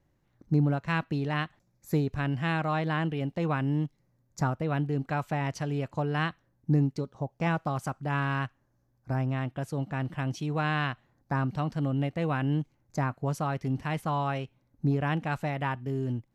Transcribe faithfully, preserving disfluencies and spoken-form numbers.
มีมูลค่าปีละ สี่พันห้าร้อย ล้านเหรียญไต้หวันชาวไต้หวันดื่มกาแฟเฉลี่ยคนละ หนึ่งจุดหก แก้วต่อสัปดาห์รายงานกระทรวงการคลังชี้ว่าตามท้องถนนในไต้หวันจากหัวซอยถึงท้ายซอยมีร้านกาแฟดาดดื่น